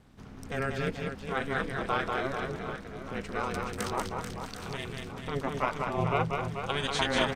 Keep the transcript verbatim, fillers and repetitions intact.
Energy, right here, neutrality, I mean, I'm going to pop my over. I mean, the chicken.